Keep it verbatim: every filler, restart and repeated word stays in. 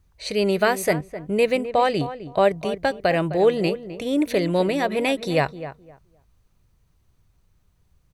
Srinivasan, Nivin poly और दीपक परम्बोल ने तीन फिल्मों में अभिनय किया।